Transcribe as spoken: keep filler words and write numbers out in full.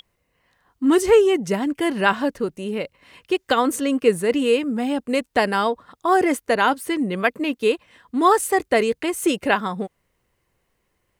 مجھے یہ جان کر راحت ہوتی ہے کہ کاؤنسلنگ کے ذریعے میں اپنے تناؤ اور اضطراب سے نمٹنے کے مؤثر طریقے سیکھ رہا ہوں۔